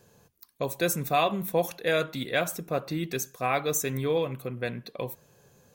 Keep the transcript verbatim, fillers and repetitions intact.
Auf dessen Farben focht er die erste Partie des Prager Senioren-Convent auf.